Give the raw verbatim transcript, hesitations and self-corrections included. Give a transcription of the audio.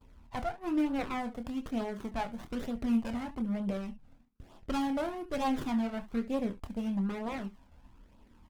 I don't remember all of the details about the special things that happened one day, but I know that I shall never forget it to the end of my life.